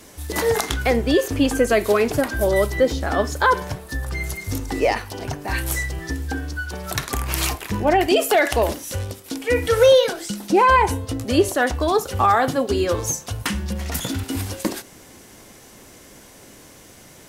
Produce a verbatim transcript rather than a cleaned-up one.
And these pieces are going to hold the shelves up. Yeah, like that. What are these circles? They're the wheels. Yes, these circles are the wheels.